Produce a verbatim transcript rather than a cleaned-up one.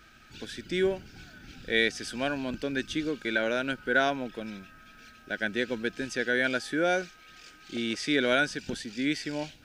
positivo. Eh, se sumaron un montón de chicos que la verdad no esperábamos con la cantidad de competencia que había en la ciudad. Y sí, el balance es positivísimo.